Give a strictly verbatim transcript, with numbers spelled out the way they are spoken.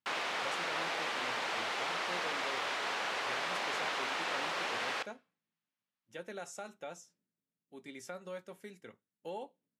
Básicamente, en, en parte donde queremos que sea políticamente correcta, ya te la saltas utilizando estos filtros. O